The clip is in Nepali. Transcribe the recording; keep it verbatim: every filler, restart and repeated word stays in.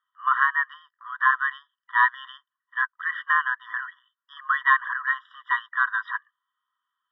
महानदी, गोदावरी, कावेरी र कृष्णा नदीहरूले यी मैदानहरूलाई सिँचाइ गर्दछन्।